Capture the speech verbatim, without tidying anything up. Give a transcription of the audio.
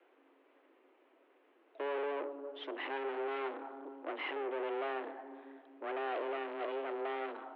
قولوا سبحان الله والحمد لله ولا إله إلا الله